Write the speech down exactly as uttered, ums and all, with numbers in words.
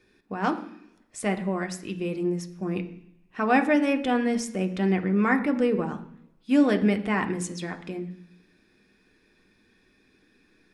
Well, said Horace, evading this point, however they've done this, they've done it remarkably well. You'll admit that, Missus Rapkin.